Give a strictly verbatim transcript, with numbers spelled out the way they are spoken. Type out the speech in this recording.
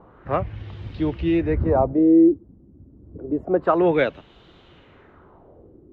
था, क्योंकि देखिए अभी बीच में चालू हो गया था,